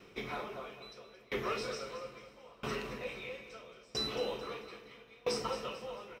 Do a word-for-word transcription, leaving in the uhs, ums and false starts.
Processor.